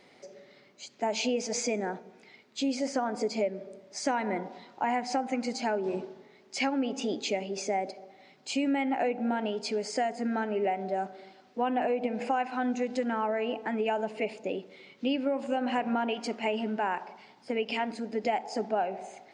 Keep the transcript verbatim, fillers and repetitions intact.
that she is a sinner. Jesus answered him, "Simon, I have something to tell you." "Tell me, teacher," he said. Two men owed money to a certain moneylender. One owed him five hundred denarii and the other fifty. Neither of them had money to pay him back, so he cancelled the debts of both.